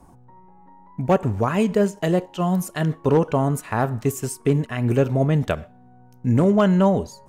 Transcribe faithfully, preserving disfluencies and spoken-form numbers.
But why does electrons and protons have this spin angular momentum? No one knows.